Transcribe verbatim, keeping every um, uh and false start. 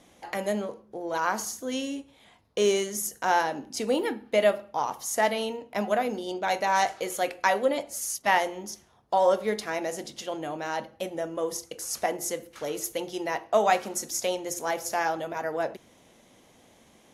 And then lastly is um, doing a bit of offsetting. And what I mean by that is like, I wouldn't spend all of your time as a digital nomad in the most expensive place thinking that, oh, I can sustain this lifestyle no matter what.